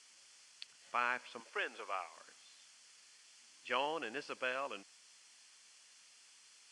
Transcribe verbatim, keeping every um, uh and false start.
by some friends of ours, John and Isabel and